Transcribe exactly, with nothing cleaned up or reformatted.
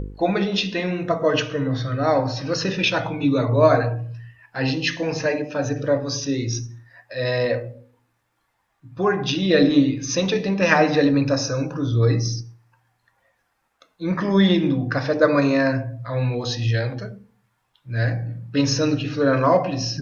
como a gente tem um pacote promocional, se você fechar comigo agora, a gente consegue fazer para vocês é, por dia ali cento e oitenta reais de alimentação para os dois, incluindo café da manhã, almoço e janta, né? Pensando que Florianópolis